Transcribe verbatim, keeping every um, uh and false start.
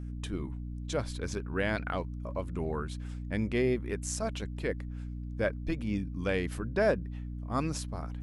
too, just as it ran out of doors, and gave it such a kick that Piggy lay for dead on the spot.